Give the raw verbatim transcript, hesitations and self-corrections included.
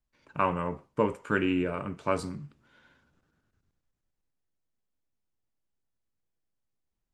I don't know, both pretty uh, unpleasant.